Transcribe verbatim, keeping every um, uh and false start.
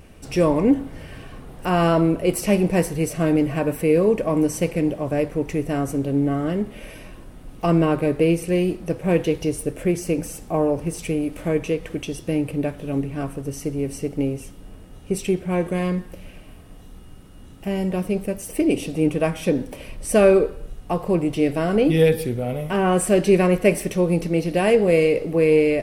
John. Um, it's taking place at his home in Haberfield on the second of April two thousand nine. I'm Margot Beasley. The project is the Precinct's Oral History Project, which is being conducted on behalf of the City of Sydney's history program. And I think that's the finish of the introduction. So I'll call you Giovanni. Yeah, Giovanni. Uh, so Giovanni, thanks for talking to me today. We're, we're